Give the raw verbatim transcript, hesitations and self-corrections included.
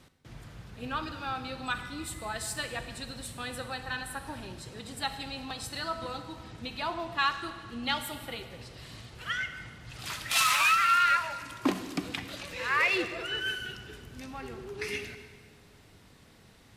Em nome do meu amigo Marquinhos Costa e a pedido dos fãs, eu vou entrar nessa corrente. Eu desafio minha irmã Estrela Blanco, Miguel Roncato e Nelson Freitas. Ai! Me molhou.